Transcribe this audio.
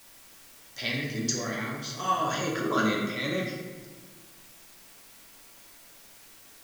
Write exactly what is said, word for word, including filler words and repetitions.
Panic into our house? Oh, hey, come on in, Panic.